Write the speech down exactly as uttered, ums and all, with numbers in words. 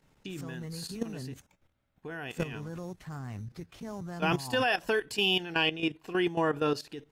So many humans. Where I so am. little time to kill them so I'm all. still at thirteen, and I need three more of those to get